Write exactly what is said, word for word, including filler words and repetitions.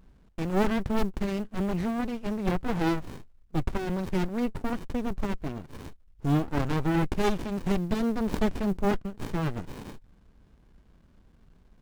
In order to obtain a majority in the upper house, the claimants had recourse to the populace, who on other occasions had done them such important service.